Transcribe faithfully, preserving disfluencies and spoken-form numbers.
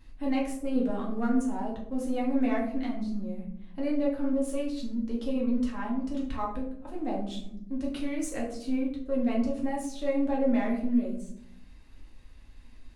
Her next neighbor on one side was a young American engineer, and in their conversation they came in time to the topic of invention and the curious attitude for inventiveness shown by the American race.